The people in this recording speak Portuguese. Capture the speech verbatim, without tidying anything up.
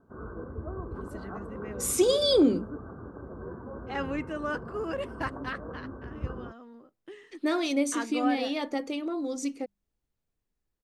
Você já percebeu? Sim! É muita loucura. Eu amo. Não, e nesse Agora... filme aí até tem uma música